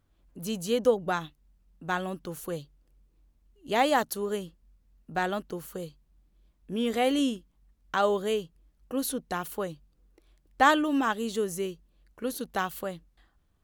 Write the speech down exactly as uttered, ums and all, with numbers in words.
Didi edogba ballon tofue, Yaya Touré ballon tofue, Murelly Aoré klusu tafue, Talou Marie José klusu tafue,